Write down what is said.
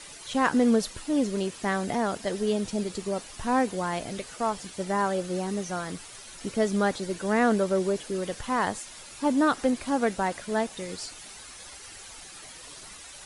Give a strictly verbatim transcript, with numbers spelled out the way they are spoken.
Chapman was pleased when he found out that we intended to go up to Paraguay and to cross into the valley of the Amazon, because much of the ground over which we were to pass had not been covered by collectors.